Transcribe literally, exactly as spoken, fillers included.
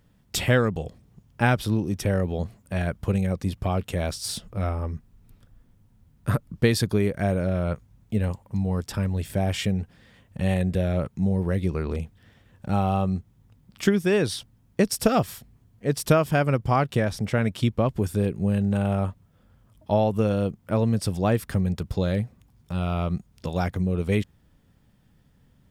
terrible, absolutely terrible at putting out these podcasts. Um, basically at a, you know, a more timely fashion and uh, more regularly. Um, truth is, it's tough. It's tough having a podcast and trying to keep up with it when uh, all the elements of life come into play. Um, the lack of motivation.